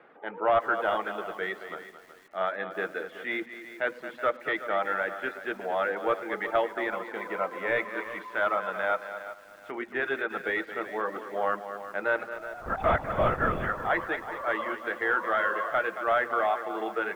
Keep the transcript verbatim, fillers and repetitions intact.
and brought her down into the basement uh, and did this. She had some stuff caked on her, and I just didn't want it. It wasn't going to be healthy, and it was going to get on the eggs if she sat on the nest. So we did it in the basement where it was warm. And then, we were talking about it earlier, I think I used a hair dryer to kind of dry her off a little bit. It